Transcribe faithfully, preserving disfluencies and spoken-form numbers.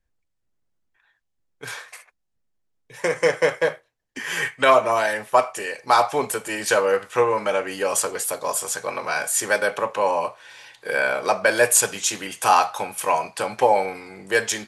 No, no, eh, infatti, ma appunto ti dicevo, è proprio meravigliosa questa cosa, secondo me. Si vede proprio eh, la bellezza di civiltà a confronto. È un po' un viaggio